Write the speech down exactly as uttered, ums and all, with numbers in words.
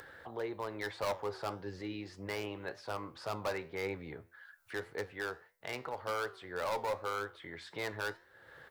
labeling yourself with some disease name that some somebody gave you. If your if your ankle hurts or your elbow hurts or your skin hurts,